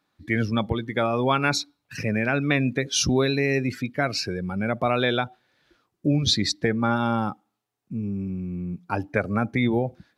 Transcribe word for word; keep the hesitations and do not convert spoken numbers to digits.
tienes una política de aduanas, generalmente suele edificarse de manera paralela un sistema mmm, alternativo